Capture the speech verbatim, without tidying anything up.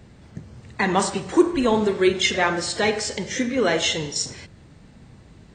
and must be put beyond the reach of our mistakes and tribulations,